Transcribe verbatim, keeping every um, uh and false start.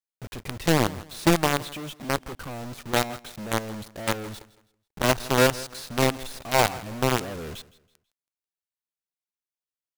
To continue, sea monsters, leprechauns, rocks, gnomes, elves, basilisks, nymphs, ah, and many others.